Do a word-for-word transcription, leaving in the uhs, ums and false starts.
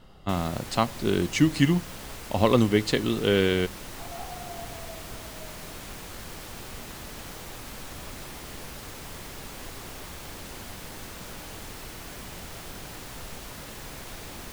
har tabt øh, tyve kilo og holder nu vægttabet. Øh.